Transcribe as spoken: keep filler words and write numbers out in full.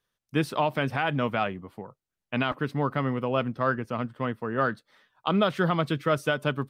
This offense had no value before. And now Chris Moore coming with eleven targets, one hundred twenty-four yards. I'm not sure how much I trust that type of